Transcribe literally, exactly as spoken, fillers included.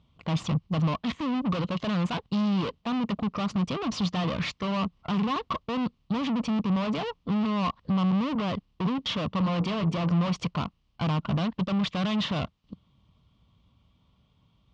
кажется, давно, года полтора назад, и там мы такую классную тему обсуждали, что рак, он, может быть, и не помолодел, но намного лучше помолодела диагностика рака, да, потому что раньше